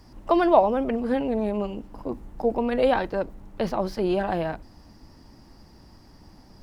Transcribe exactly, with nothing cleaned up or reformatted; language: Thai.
ก็มันบอกว่ามันเป็นเพื่อนกันไงมึงคือกูก็ไม่ได้อยากจะไปเซาซีอะไรอะ